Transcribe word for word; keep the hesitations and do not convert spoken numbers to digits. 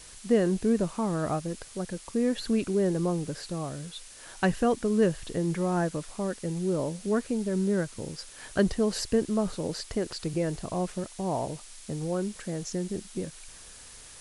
Then, through the horror of it, like a clear sweet wind among the stars, I felt the lift and drive of heart and will working their miracles, until spent muscles tensed again to offer all in one transcendent gift.